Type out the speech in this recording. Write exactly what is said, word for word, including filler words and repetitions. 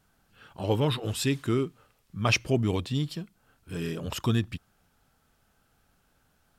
En revanche, on sait que MashPro Bureautique, et on se connaît depuis